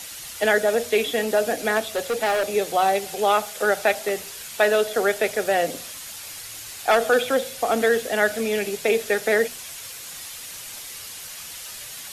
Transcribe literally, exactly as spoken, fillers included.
and our devastation doesn't match the totality of lives lost or affected by those horrific events. Our first responders in our community face their fair